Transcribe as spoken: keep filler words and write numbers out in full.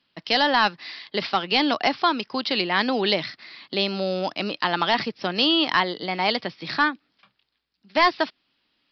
להקל עליו, לפרגן לו איפה המיקוד שלי, לאן הוא הולך, לאם הוא על המראה החיצוני, על לנהל את השיחה, והשפה